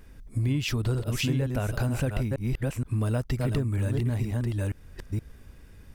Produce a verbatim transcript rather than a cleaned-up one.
मी शोधत असलेल्या तारखांसाठी मला तिकीट मिळाली नाही.